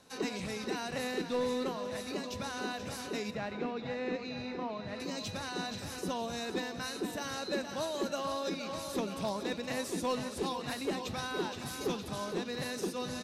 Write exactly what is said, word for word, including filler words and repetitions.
ای حیدر دوران علی اکبر، ای دریای ایمان علی اکبر، صاحب منصب مولایی سلطان ابن سلطان علی اکبر، سلطان ابن سلطان